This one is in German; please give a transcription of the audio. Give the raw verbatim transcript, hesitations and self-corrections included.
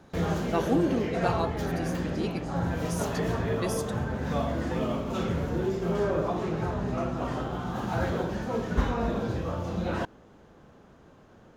Warum du überhaupt auf diese Idee gekommen bist, bist.